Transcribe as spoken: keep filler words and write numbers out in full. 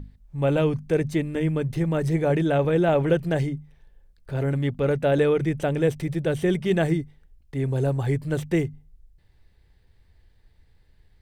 मला उत्तर चेन्नईमध्ये माझी गाडी लावायला आवडत नाही, कारण मी परत आल्यावर ती चांगल्या स्थितीत असेल की नाही ते मला माहीत नसते.